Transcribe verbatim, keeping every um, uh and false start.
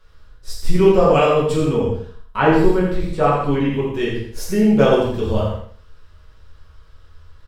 স্থিরতা বাড়ানোর জন্য আইসোমেট্রিক চাপ তৈরি করতে স্লিং ব্যবহৃত হয়।